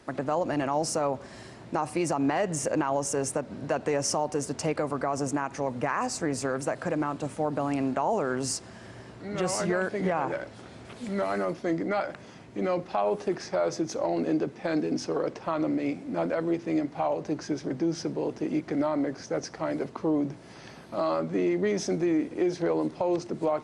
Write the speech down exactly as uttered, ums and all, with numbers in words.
development, and also Nafisa Med's analysis that, that the assault is to take over Gaza's natural gas reserves that could amount to four billion dollars. No, Just I your, don't think yeah. that. No, I don't think, not, you know, politics has its own independence or autonomy. Not everything in politics is reducible to economics. That's kind of crude. Uh, the reason the Israel imposed the blockade